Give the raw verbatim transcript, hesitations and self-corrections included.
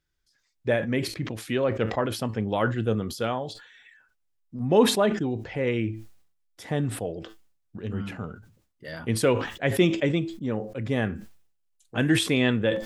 that makes people feel like they're part of something larger than themselves, most likely will pay tenfold in return. Yeah. And so I think, I think, you know, again, understand that